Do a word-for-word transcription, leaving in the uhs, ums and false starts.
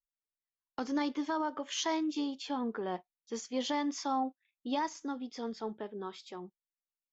Odnajdywała go wszędzie i ciągle, ze zwierzęcą, jasno widzącą pewnością.